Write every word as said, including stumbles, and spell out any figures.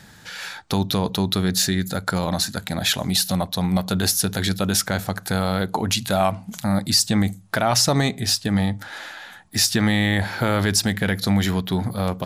touto, touto věci, tak ona si taky našla místo na, tom, na té desce, takže ta deska je fakt jako odžitá i s těmi krásami, i s těmi, i s těmi věcmi, které k tomu životu patří.